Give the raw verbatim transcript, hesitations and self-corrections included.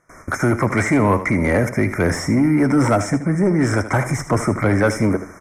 który poprosiłem o opinię w tej kwestii, jednoznacznie powiedzieli, że taki sposób realizacji